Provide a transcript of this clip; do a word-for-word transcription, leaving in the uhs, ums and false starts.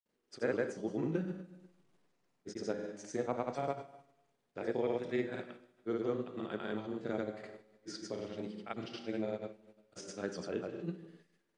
zur letzten Runde. Ist das ein sehr hart. Der Vorträge hören an einem Nachmittag ist es wahrscheinlich anstrengender als Zeit zu halten.